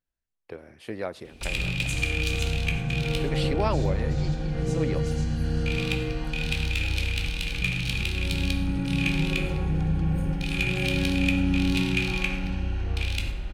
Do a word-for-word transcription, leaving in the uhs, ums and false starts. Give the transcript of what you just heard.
对，睡觉前看一看，这个习惯我也一直都有。